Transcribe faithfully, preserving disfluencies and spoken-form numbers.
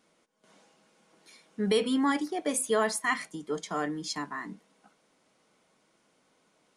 به بیماری بسیار سختی دچار میشوند.